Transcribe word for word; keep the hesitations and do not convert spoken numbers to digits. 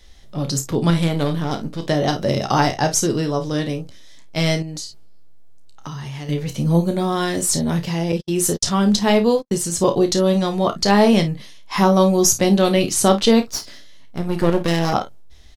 I'll just put my hand on heart and put that out there. I absolutely love learning. And I had everything organised and, okay, here's a timetable. This is what we're doing on what day and how long we'll spend on each subject. And we got about